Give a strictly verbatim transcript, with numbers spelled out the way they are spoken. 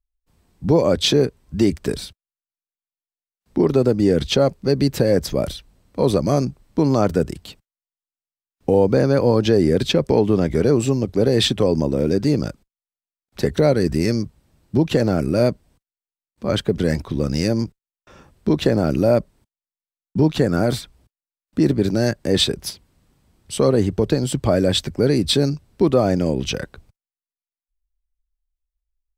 Bu açı diktir. Burada da bir yarıçap ve bir teğet var. O zaman bunlar da dik. O B ve O C yarıçap olduğuna göre uzunlukları eşit olmalı, öyle değil mi? Tekrar edeyim, bu kenarla, başka bir renk kullanayım, bu kenarla, bu kenar birbirine eşit. Sonra hipotenüsü paylaştıkları için bu da aynı olacak.